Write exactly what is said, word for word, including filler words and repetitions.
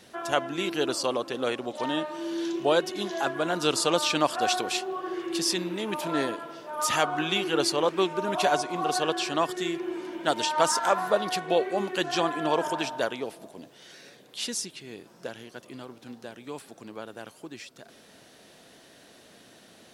تبلیغ رسالات الهی رو بکنه باید این اولا رسالات شناخت داشته باشه. کسی نمیتونه تبلیغ رسالات بدونه که از این رسالات شناختی نداشت. پس اول این که با عمق جان اینها رو خودش دریافت بکنه. کسی که در حقیقت اینها رو بتونه دریافت بکنه برای در خودش